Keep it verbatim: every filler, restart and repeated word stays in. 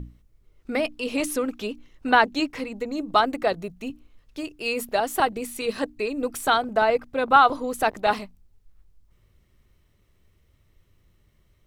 ਮੈਂ ਇਹ ਸੁਣ ਕੇ ਮੈਗੀ ਖ਼ਰੀਦਣੀ ਬੰਦ ਕਰ ਦਿੱਤੀ ਕੀ ਇਸ ਦਾ ਸਾਡੀ ਸਿਹਤ 'ਤੇ ਨੁਕਸਾਨਦਾਇਕ ਪ੍ਰਭਾਵ ਹੋ ਸਕਦਾ ਹੈ।